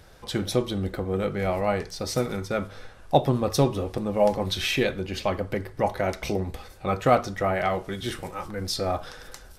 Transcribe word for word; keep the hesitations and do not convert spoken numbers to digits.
Two tubs in my cupboard, it'll be alright. So I sent it to them. Opened my tubs up and they've all gone to shit. They're just like a big rock hard clump. And I tried to dry it out, but it just wasn't happening. So